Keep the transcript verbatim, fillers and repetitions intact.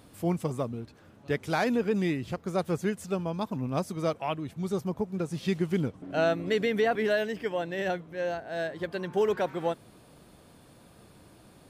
Phone versammelt. Der kleine René, ich habe gesagt, was willst du denn mal machen? Und dann hast du gesagt, oh du, ich muss erst mal gucken, dass ich hier gewinne. Ähm, nee, B M W habe ich leider nicht gewonnen. Nee, hab, äh, ich habe dann den Polo Cup gewonnen.